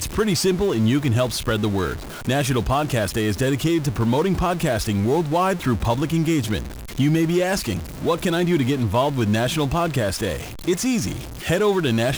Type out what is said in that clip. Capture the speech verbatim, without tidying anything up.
It's pretty simple and you can help spread the word. National Podcast Day is dedicated to promoting podcasting worldwide through public engagement. You may be asking, what can I do to get involved with National Podcast Day? It's easy. Head over to national